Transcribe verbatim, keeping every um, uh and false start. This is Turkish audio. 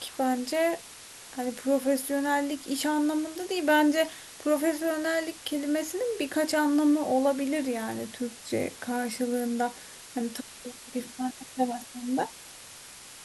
bence hani profesyonellik iş anlamında değil. Bence profesyonellik kelimesinin birkaç anlamı olabilir yani Türkçe karşılığında. Hani tabii ifade edemezsem de.